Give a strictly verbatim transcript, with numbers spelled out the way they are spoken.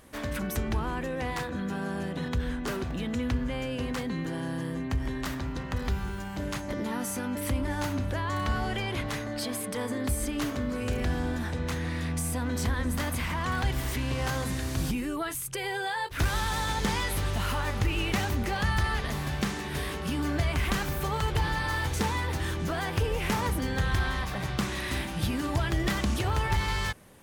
From some water and mud, wrote your new name in blood. But now something about it just doesn't seem real. Sometimes that's how it feels. You are still a promise, the heartbeat of God. You may have forgotten, but He has not. You are not your